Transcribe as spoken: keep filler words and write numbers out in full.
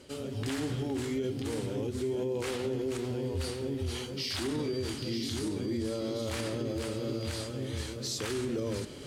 Bubuje podłość, szurek i zuja, sejlo